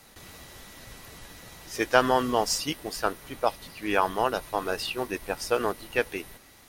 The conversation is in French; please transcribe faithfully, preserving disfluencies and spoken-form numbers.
Cet amendement-ci concerne plus particulièrement la formation des personnes handicapées.